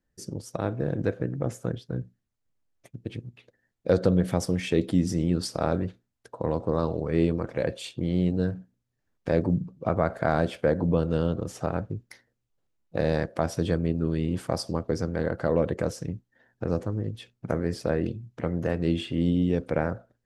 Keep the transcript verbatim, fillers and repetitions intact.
Se não sabe, é, depende bastante, né? Depende muito. Eu também faço um shakezinho, sabe? Coloco lá um whey, uma creatina, pego abacate, pego banana, sabe? É, pasta de amendoim, faço uma coisa mega calórica assim. Exatamente. Pra ver isso aí, pra me dar energia, pra